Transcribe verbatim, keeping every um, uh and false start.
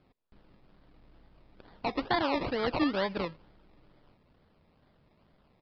Это хороший, очень добрый.